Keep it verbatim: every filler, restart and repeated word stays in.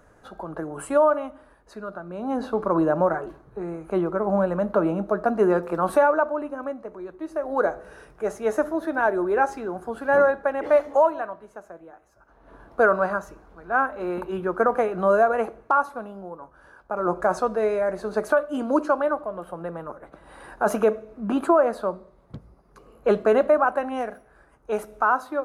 sus contribuciones, sino también en su probidad moral, eh, que yo creo que es un elemento bien importante y del que no se habla públicamente, pues yo estoy segura que si ese funcionario hubiera sido un funcionario del P N P, hoy la noticia sería esa. Pero no es así, ¿verdad? Eh, y yo creo que no debe haber espacio ninguno para los casos de agresión sexual y mucho menos cuando son de menores. Así que, dicho eso, el P N P va a tener espacio